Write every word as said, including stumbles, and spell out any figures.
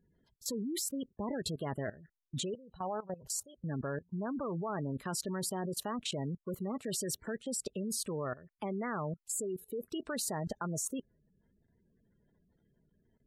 so you sleep better together. J D Power ranked Sleep Number number one in customer satisfaction with mattresses purchased in-store. And now, save fifty percent on the Sleep